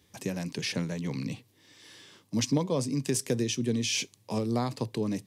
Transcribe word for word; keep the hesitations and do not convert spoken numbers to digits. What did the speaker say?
hát jelentősen lenyomni. Most maga az intézkedés ugyanis a láthatóan egy